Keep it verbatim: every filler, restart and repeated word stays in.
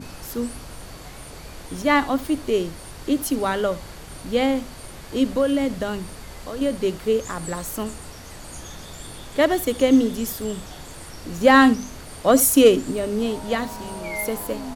Su ja ofite itiwalo ye ibole dan oye degré ablason kebe seke midi su ja osie nyamie yafi sese